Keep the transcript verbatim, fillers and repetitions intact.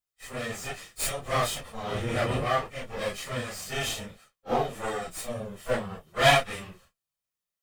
transition, you have a lot of people that transition over to from rapping